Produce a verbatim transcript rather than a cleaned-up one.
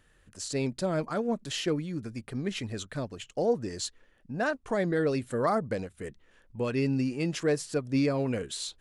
At the same time, I want to show you that the Commission has accomplished all this not primarily for our benefit, but in the interests of the owners.